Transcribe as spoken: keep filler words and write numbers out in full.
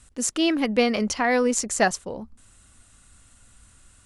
The scheme had been entirely successful.